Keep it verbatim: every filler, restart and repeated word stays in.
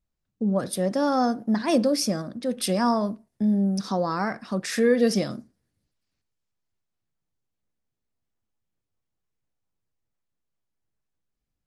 我觉得哪里都行，就只要嗯好玩儿、好吃就行。